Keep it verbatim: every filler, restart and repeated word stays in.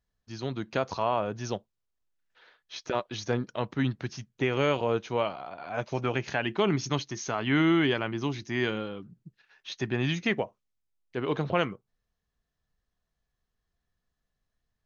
disons de quatre à dix ans. J'étais un, j'étais un, un peu une petite terreur, euh, tu vois, à la cour de récré à l'école, mais sinon j'étais sérieux et à la maison j'étais euh, j'étais bien éduqué, quoi. Il y avait aucun problème.